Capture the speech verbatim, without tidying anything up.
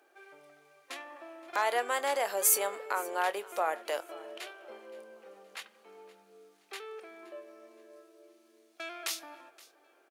അരമന രഹസ്യം അങ്ങാടിപ്പാട്ട്.